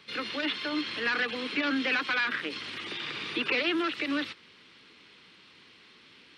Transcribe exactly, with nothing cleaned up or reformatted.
Nuestro puesto en la revolución de la Falange y queremos que nuestro